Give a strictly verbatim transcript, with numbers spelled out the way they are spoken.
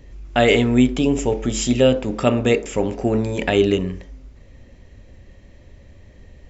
I Am waiting For Priscila to Come Back from Coney Island